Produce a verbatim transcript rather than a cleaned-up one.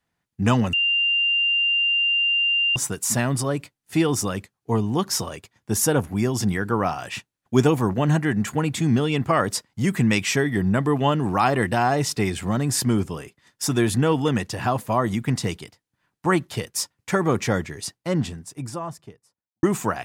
No one else that sounds like, feels like, or looks like the set of wheels in your garage. With over one hundred twenty-two million parts, you can make sure your number one ride or die stays running smoothly. So there's no limit to how far you can take it. Brake kits, turbochargers, engines, exhaust kits, roof racks,